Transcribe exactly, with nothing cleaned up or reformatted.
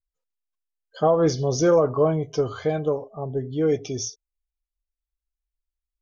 How is Mozilla going to handle ambiguities?